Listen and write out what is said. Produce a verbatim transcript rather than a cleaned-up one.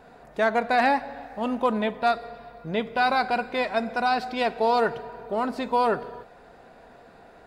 क्या करता है, उनको निपटा निपटारा करके अंतर्राष्ट्रीय कोर्ट, कौन सी कोर्ट,